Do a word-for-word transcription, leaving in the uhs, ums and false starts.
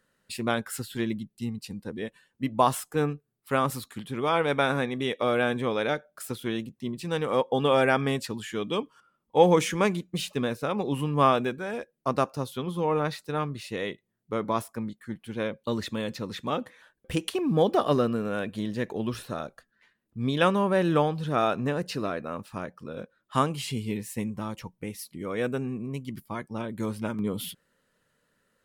İşte ben kısa süreli gittiğim için tabii bir baskın Fransız kültürü var ve ben hani bir öğrenci olarak kısa süreli gittiğim için hani onu öğrenmeye çalışıyordum. O hoşuma gitmişti mesela ama uzun vadede adaptasyonu zorlaştıran bir şey. Böyle baskın bir kültüre alışmaya çalışmak. Peki moda alanına gelecek olursak, Milano ve Londra ne açılardan farklı? Hangi şehir seni daha çok besliyor ya da ne gibi farklar gözlemliyorsun?